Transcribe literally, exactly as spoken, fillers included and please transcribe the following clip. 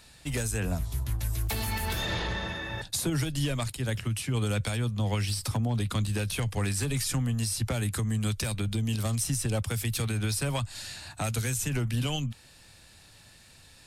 Gazelle. Ce jeudi a marqué la clôture de la période d'enregistrement des candidatures pour les élections municipales et communautaires de deux mille vingt-six et la préfecture des Deux-Sèvres a dressé le bilan